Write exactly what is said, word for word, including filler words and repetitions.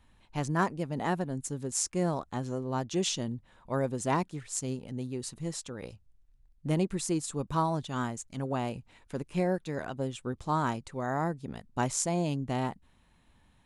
has not given evidence of his skill as a logician or of his accuracy in the use of history. Then he proceeds to apologize, in a way, for the character of his reply to our argument by saying that